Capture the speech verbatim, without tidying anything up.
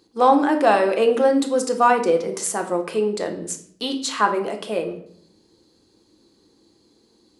Long ago, England was divided into several kingdoms, each having a king.